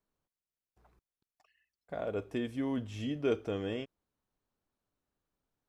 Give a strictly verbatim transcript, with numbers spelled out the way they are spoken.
Cara, teve o Dida também.